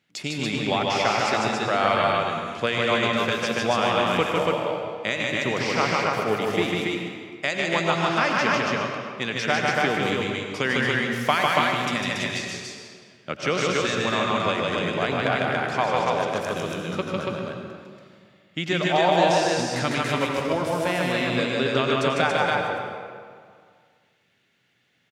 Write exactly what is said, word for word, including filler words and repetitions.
Team lead block shots in the crowd, playing on the defensive line, foot, foot, foot, and into a shot at forty feet. And he won the high jump in a track and field meet, clearing five feet and ten inches. Now, Joseph then went on to play linebacker in college at F W Cookman. He did all this coming from a poor family that lived on a tobacco.